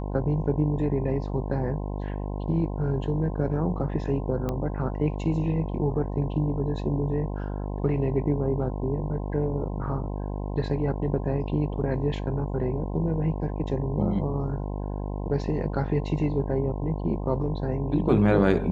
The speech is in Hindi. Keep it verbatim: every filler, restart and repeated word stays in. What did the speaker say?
कभी कभी मुझे रियलाइज़ होता है कि अ, जो मैं कर रहा हूँ काफ़ी सही कर रहा हूँ। बट हाँ, एक चीज़ ये है कि ओवरथिंकिंग की वज़ह से मुझे थोड़ी नेगेटिव वाइब आती है। बट हाँ, जैसा कि आपने बताया कि थोड़ा एडजस्ट करना पड़ेगा, तो मैं वही करके चलूँगा। हुँ, और वैसे काफ़ी अच्छी चीज़ बताई आपने कि प्रॉब्लम्स आएँगी, बिल्कुल बट मेरा भाई